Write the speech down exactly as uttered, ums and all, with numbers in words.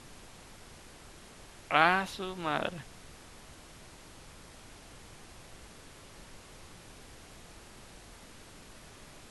Ah, su madre.